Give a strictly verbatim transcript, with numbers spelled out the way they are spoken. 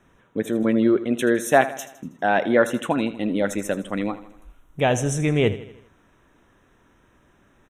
with when you intersect uh, E R C twenty and E R C seven twenty-one. Guys, this is going to be a